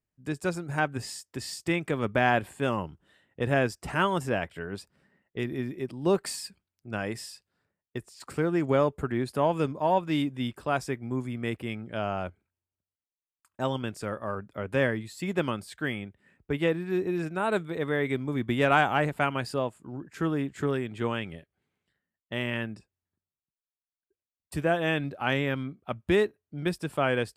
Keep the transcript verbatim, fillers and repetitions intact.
this doesn't have the the stink of a bad film. It has talented actors. It it, it looks nice. It's clearly well produced. All of them, all of the the classic movie making uh, elements are, are are there. You see them on screen, but yet it, it is not a, a very good movie. But yet I, I found myself r- truly truly enjoying it, and to that end, I am a bit mystified as